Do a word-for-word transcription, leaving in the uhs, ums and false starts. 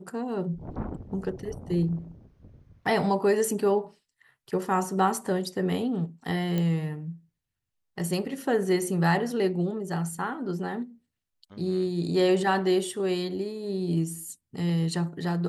Nunca, nunca testei. É, uma coisa assim que eu, que eu faço bastante também é, é sempre fazer assim, vários legumes assados, né? Uhum. E, e aí eu já deixo eles, é, já, já